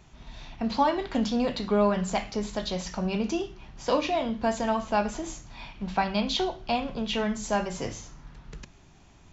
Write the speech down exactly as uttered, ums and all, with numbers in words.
Employment continued to grow in sectors such as community, social and personal services, and financial and insurance services.